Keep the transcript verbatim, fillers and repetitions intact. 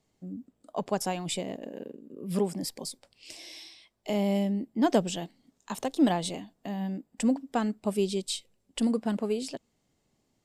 opłacają się w równy sposób. No dobrze, a w takim razie, czy mógłby pan powiedzieć, czy mógłby pan powiedzieć,